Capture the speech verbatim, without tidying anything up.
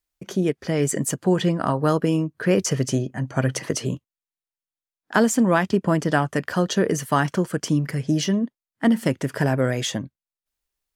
the key it plays in supporting our well-being, creativity, and productivity. Alison rightly pointed out that culture is vital for team cohesion and effective collaboration.